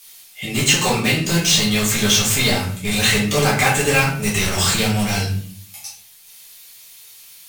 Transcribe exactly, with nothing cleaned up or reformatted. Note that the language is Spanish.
En dicho convento enseñó filosofía y regentó la cátedra de teología moral.